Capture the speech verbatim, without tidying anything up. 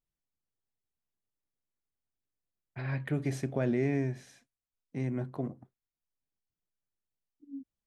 Ah, creo que sé cuál es. Eh, no es como.